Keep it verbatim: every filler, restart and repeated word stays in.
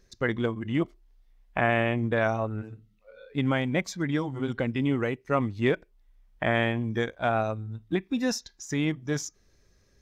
this particular video. And um, in my next video, we will continue right from here. And um, let me just save this